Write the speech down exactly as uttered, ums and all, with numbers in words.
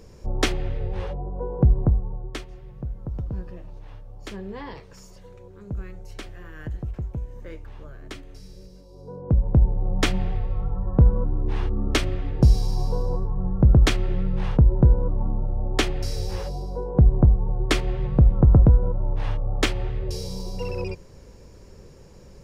Okay, so next I'm going to add fake blood.